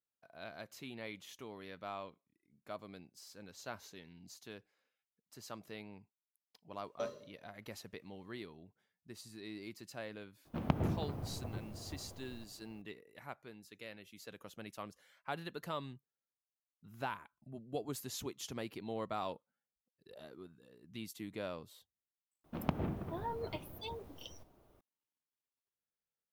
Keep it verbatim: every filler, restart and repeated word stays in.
a, a teenage story about governments and assassins to to something, well, I, I, yeah, I guess a bit more real. This is it's a tale of cults and, and sisters, and it happens again, as you said, across many times. How did it become that? What was the switch to make it more about uh, these two girls? Um, I think